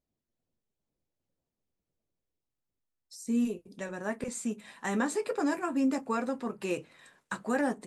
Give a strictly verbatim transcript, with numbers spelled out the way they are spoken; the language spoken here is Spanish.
Sí, la verdad que sí. Además hay que ponernos bien de acuerdo porque, acuérdate,